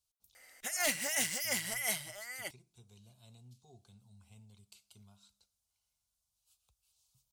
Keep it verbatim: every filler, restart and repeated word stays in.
Die Grippewelle einen Bogen um Henrik gemacht.